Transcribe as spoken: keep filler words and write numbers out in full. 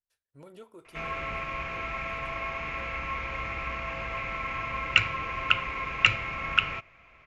もうよく聞く。